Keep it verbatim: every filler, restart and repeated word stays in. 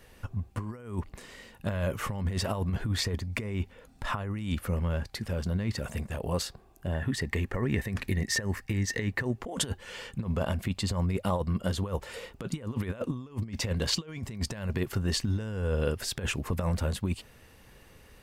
Bro, uh, from his album Who Said Gay Paris from uh, two thousand eight, I think that was. Uh, Who Said Gay Paris, I think, in itself is a Cole Porter number and features on the album as well. But yeah, lovely, that Love Me Tender, slowing things down a bit for this love special for Valentine's week.